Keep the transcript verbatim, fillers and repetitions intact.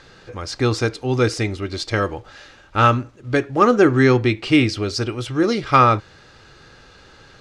my skill sets, all those things were just terrible. Um, but one of the real big keys was that it was really hard